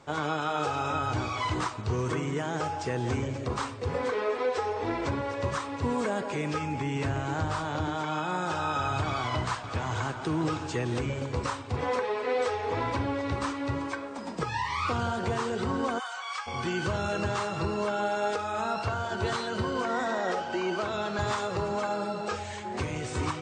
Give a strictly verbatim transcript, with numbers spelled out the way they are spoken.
गोरिया चली उड़ा के निंदिया, कहाँ तू चली। पागल हुआ दीवाना हुआ, पागल हुआ दीवाना हुआ।